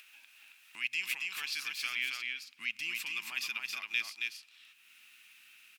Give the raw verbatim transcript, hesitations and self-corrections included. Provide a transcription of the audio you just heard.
Redeemed from curses and failures. Redeemed from the mindset of darkness.